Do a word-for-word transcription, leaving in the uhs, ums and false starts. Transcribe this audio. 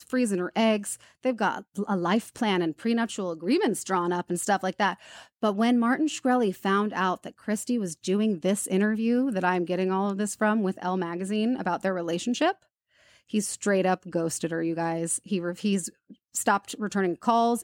freezing her eggs. They've got a life plan and prenuptial agreements drawn up and stuff like that. But when Martin Shkreli found out that Christy was doing this interview that I'm getting all of this from with Elle Magazine about their relationship, he straight up ghosted her, you guys. He re- he's stopped returning calls.